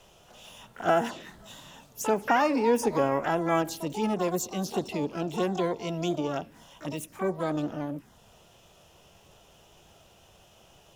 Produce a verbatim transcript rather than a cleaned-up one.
Uh, so five years ago, I launched the Geena Davis Institute on Gender in Media and its programming arm.